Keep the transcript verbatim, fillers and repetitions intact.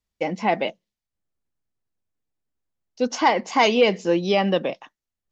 咸菜呗，就菜菜叶子腌的呗。